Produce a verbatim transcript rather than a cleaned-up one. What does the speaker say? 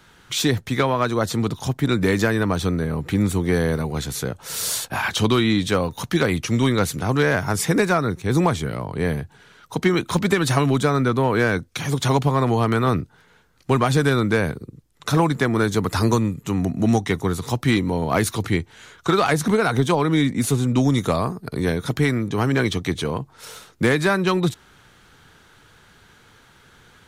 혹시 비가 와가지고 아침부터 커피를 네 잔이나 마셨네요. 빈속에라고 하셨어요. 아, 저도 이, 저, 커피가 이 중독인 것 같습니다. 하루에 한 세네 잔을 계속 마셔요. 예. 커피, 커피 때문에 잠을 못 자는데도, 예, 계속 작업하거나 뭐 하면은 뭘 마셔야 되는데, 칼로리 때문에 저 단 건 좀 못 먹겠고, 그래서 커피, 뭐, 아이스 커피. 그래도 아이스 커피가 낫겠죠? 얼음이 있어서 좀 녹으니까. 예, 카페인 좀 함유량이 적겠죠. 네 잔 정도.